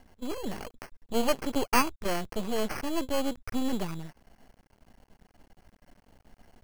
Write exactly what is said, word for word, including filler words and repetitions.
Anyway, we went to the opera to hear a celebrated prima donna.